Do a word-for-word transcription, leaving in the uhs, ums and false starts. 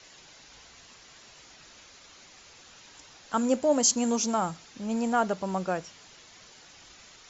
а мне помощь не нужна, мне не надо помогать.